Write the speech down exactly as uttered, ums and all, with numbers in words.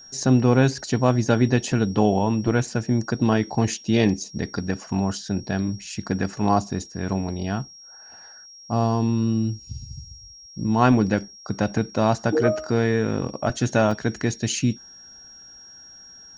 să-mi doresc ceva vis-a-vis de cele două. Îmi doresc să fim cât mai conștienți de cât de frumoși suntem și cât de frumoasă este România. Um, mai mult decât atât, asta cred că acesta cred că este și